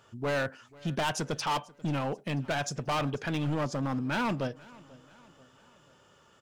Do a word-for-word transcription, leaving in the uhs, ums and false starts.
where he bats at the top, you know, and bats at the bottom, depending on who else on the mound. But